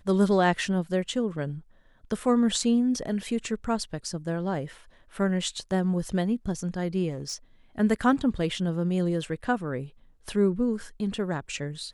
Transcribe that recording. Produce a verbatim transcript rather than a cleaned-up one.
the little action of their children, the former scenes and future prospects of their life, furnished them with many pleasant ideas, and the contemplation of Amelia's recovery threw Ruth into raptures.